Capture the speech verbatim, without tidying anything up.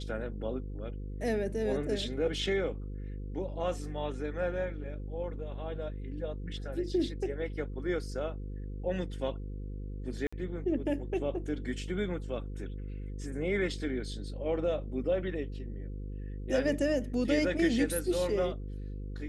tane balık var. Evet, evet, Onun evet. dışında bir şey yok. Bu az malzemelerle orada hala elli altmış tane çeşit yemek yapılıyorsa o mutfak kudretli bir mutfaktır, güçlü bir mutfaktır. Siz neyi eleştiriyorsunuz? Orada buğday bile ekilmiyor. Yani evet evet buğday ekmeği lüks bir şey.